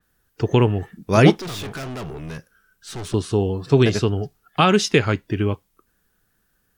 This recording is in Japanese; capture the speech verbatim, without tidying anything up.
ところも。割と主観だもんね。そうそうそう。特にその、R 指定入ってるわ。